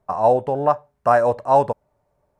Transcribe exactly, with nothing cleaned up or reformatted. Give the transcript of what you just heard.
autolla tai oot auto